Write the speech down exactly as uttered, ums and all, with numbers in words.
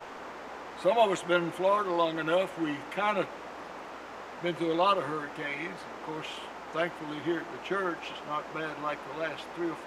Some of us been in Florida long enough, we kind of been through a lot of hurricanes. Of course, thankfully here at the church, it's not bad like the last three or four